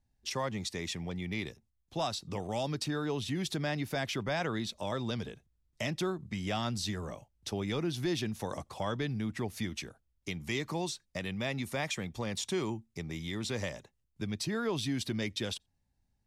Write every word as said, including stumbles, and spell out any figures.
charging station when you need it. Plus, the raw materials used to manufacture batteries are limited. Enter Beyond Zero, Toyota's vision for a carbon-neutral future. In vehicles and in manufacturing plants, too, in the years ahead. The materials used to make just